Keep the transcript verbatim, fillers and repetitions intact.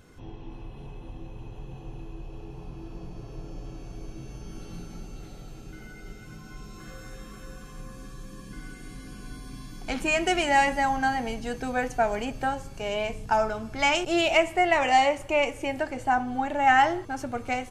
El siguiente video es de uno de mis youtubers favoritos, que es Auronplay. Y este la verdad es que siento que está muy real, no sé por qué,